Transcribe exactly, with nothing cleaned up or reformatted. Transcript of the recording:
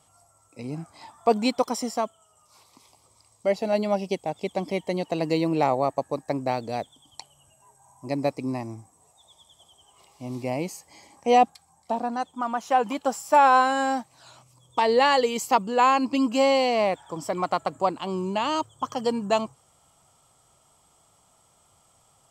Ayan. Pag dito kasi sa personal nyo makikita, kitang kita nyo talaga yung lawa papuntang dagat. Ang ganda tingnan. Ayan guys. Kaya tara na't mamasyal dito sa Palali, Sablan, Benguet, kung saan matatagpuan ang napakagandang